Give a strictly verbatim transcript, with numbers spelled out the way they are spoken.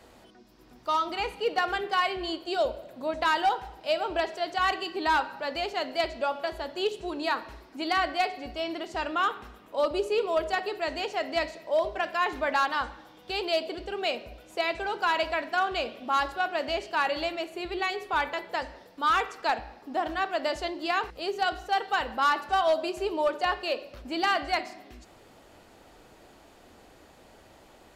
कांग्रेस की दमनकारी नीतियों, घोटालों एवं भ्रष्टाचार के खिलाफ प्रदेश अध्यक्ष डॉक्टर सतीश पूनिया, जिला अध्यक्ष जितेंद्र शर्मा, ओबीसी मोर्चा के प्रदेश अध्यक्ष ओम प्रकाश बडाना के नेतृत्व में सैकड़ों कार्यकर्ताओं ने भाजपा प्रदेश कार्यालय में सिविल लाइंस फाटक तक मार्च कर धरना प्रदर्शन किया। इस अवसर पर भाजपा ओबीसी मोर्चा के जिला अध्यक्ष